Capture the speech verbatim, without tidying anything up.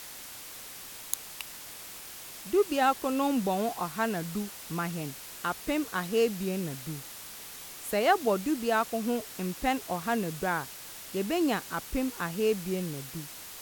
Du biako no mbon oha na du mahen apem ahebien na du. Se yebo du biako ho mpen oha na du a yebenya apem ahebien na du.